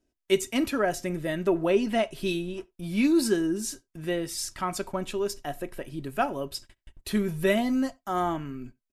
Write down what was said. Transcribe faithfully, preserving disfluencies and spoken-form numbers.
it's interesting then the way that he uses this consequentialist ethic that he develops to then um,